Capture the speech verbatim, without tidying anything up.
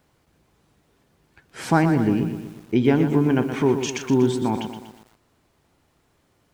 Finally, a young woman approached who was not.